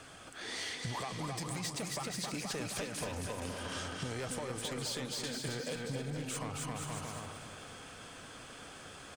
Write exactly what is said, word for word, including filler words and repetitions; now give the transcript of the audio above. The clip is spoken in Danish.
i programmet, men det vidste jeg faktisk ikke, da jeg faldt for ham. Jeg får jo tilsendt alt muligt fra, fra, fra